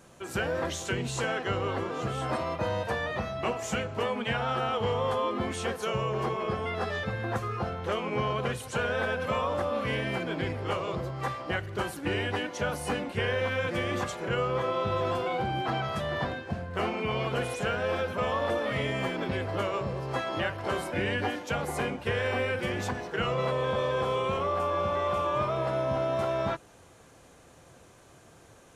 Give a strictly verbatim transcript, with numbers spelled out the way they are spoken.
Ze szczęścia gość, bo przypomniało mu się coś. To młodość przedwojennych lat, jak to z biedy czasem kiedyś krok. To młodość przedwojennych lat, jak to z biedy czasem kiedyś krok.